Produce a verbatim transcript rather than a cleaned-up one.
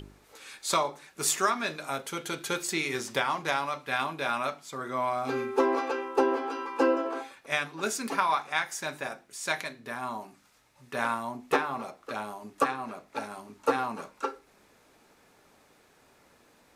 So the strum in uh, Tootsie is down, down, up, down, down, up. So we're going, and listen to how I accent that second down, down, down, up, down, down, up, down, down, up.